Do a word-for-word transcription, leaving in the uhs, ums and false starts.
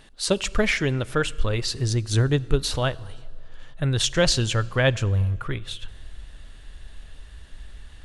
Such pressure in the first place is exerted but slightly, and the stresses are gradually increased.